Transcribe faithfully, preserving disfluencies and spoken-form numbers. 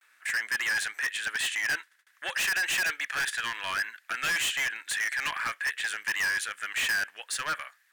showing videos and pictures of a student. What should and shouldn't be posted online, and those students who cannot have pictures and videos of them shared whatsoever.